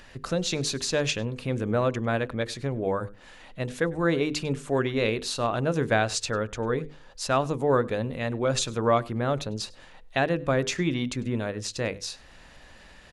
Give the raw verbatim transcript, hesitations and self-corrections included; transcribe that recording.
Clinching succession came the melodramatic Mexican War, and February eighteen forty-eight saw another vast territory, south of Oregon and west of the Rocky Mountains, added by treaty to the United States.